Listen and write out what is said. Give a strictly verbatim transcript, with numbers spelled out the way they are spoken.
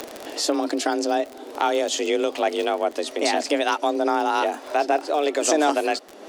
Someone can translate. Oh yeah, so you look like you know what has been yeah, said. Yeah, let's give it that one, then I like that. Yeah, that, that's only goes on for the next...